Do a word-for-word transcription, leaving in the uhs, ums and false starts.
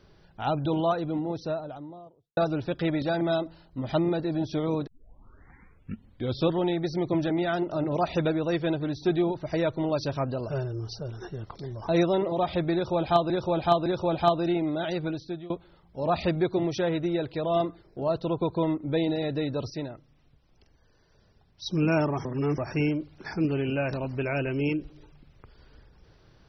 عبد الله بن موسى العمار أستاذ الفقه بجامعة محمد بن سعود. يسرني باسمكم جميعا أن أرحب بضيفنا في الاستوديو، فحياكم الله شيخ عبد الله. أهلا وسهلا، حياكم الله. أيضا أرحب بالإخوة الحاضر الإخوة الحاضر الإخوة الحاضرين معي في الاستوديو. أرحب بكم مشاهدي الكرام وأترككم بين يدي درسنا. بسم الله الرحمن الرحيم. الحمد لله رب العالمين،